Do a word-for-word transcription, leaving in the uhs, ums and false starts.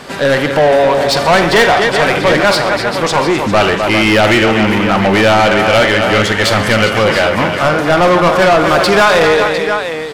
El equipo que se juega en Jeddah, o sea, el equipo de casa, que es el saudí. Vale, y ha habido un, una movida arbitral que yo no sé qué sanción les puede caer, ¿no? Han ganado uno cero al Machida. Eh,